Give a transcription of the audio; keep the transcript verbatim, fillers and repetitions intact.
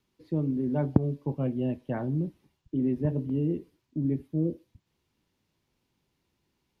Il sélectionne les lagons coralliens calmes et les herbiers ou les fonds